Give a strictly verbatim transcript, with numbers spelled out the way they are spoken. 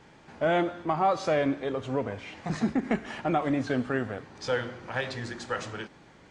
Um, my heart's saying it looks rubbish and that we need to improve it. So, I hate to use the expression, but it